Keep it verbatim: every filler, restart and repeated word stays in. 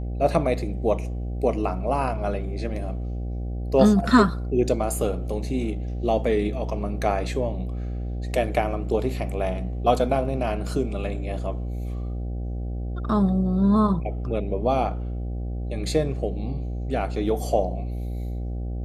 แล้วทำไมถึงปวดปวดหลังล่างอะไรอย่างนี้ใช่ไหมครับตัวขาคือจะมาเสริมตรงที่เราไปออกกำลังกายช่วงแกนกลางลำตัวที่แข็งแรงเราจะนั่งได้นานขึ้นอะไรอย่างเงี้ยครับอ๋อเหมือนแบบว่าอย่างเช่นผมอยากจะยกของ